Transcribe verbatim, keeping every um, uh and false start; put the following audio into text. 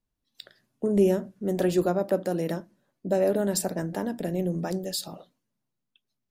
Un dia, mentre jugava a prop de l'era, va veure una sargantana prenent un bany de sol.